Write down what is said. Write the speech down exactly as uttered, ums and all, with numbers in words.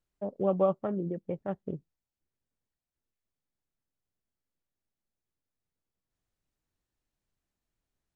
uma boa família, eu penso assim.